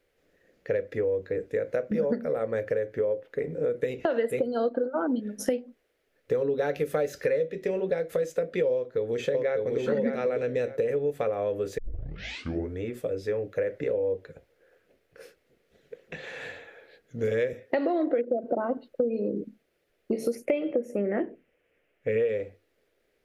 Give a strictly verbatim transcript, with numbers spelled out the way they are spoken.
Crepioca. Tem a tapioca lá, mas crepioca ainda tem. Talvez tem... tenha outro nome, não sei. Tem um lugar que faz crepe e tem um lugar que faz tapioca. Eu vou chegar, eu quando vou eu chegar voltar lá na minha terra, eu vou falar, ó, você unir e fazer um crepioca. Né? É bom, porque é prático e, e sustenta, assim, né? É.